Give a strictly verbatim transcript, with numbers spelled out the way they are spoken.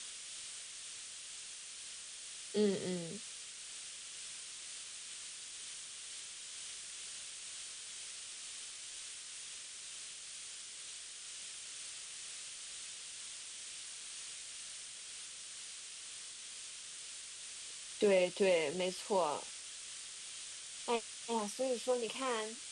嗯嗯。对对，没错。哎呀，所以说你看